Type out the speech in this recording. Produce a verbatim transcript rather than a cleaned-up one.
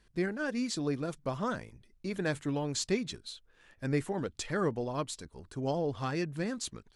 They are not easily left behind, even after long stages, and they form a terrible obstacle to all high advancement.